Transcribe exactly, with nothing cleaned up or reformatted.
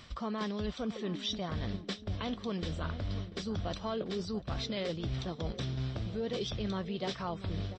Komma null von fünf Sternen. Ein Kunde sagt, super toll, uh, super schnelle Lieferung. Würde ich immer wieder kaufen.